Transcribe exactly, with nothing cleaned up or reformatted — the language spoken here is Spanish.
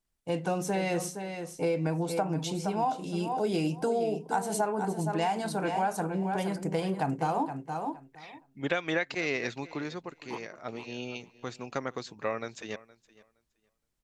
Entonces, eh, me gusta muchísimo. Y oye, ¿y tú haces algo en tu cumpleaños o recuerdas algún cumpleaños que te haya encantado? Mira, mira que es muy curioso porque a mí pues nunca me acostumbraron a enseñar.